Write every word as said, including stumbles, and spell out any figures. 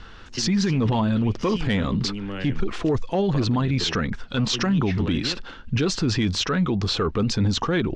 Seizing the viand with both hands, he put forth all his mighty strength and strangled the beast, just as he had strangled the serpents in his cradle.